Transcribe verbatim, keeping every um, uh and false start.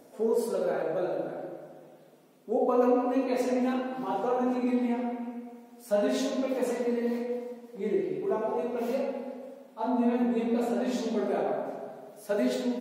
Force लग रहा है, बल लग रहा है। वो बल हमने कैसे लिया, मात्रा गति गिन लिया, सदिश रूप में कैसे मिलेंगे, ये देखिए गुणात्मक नियम कर दिया। अब नियम का सदिश रूप पर क्या, सदिश रूप